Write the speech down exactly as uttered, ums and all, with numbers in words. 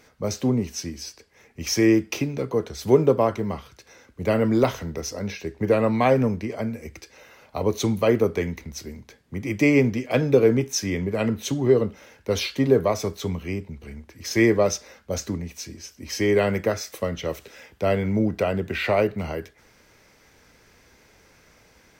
was du nicht siehst. Ich sehe Kinder Gottes, wunderbar gemacht, mit einem Lachen, das ansteckt, mit einer Meinung, die aneckt, aber zum Weiterdenken zwingt, mit Ideen, die andere mitziehen, mit einem Zuhören, das stille Wasser zum Reden bringt. Ich sehe was, was du nicht siehst. Ich sehe deine Gastfreundschaft, deinen Mut, deine Bescheidenheit.